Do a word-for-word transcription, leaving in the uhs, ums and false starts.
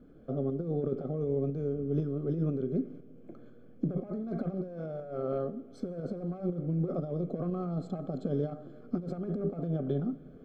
அங்கே வந்து ஒரு தகவல்கள் வந்து வெளியில் வெளியில் வந்திருக்கு. இப்போ பார்த்தீங்கன்னா கடந்த சில சில மாதங்களுக்கு முன்பு, அதாவது கொரோனா ஸ்டார்ட் ஆச்சா இல்லையா, அந்த சமயத்தில் பார்த்தீங்க அப்படின்னா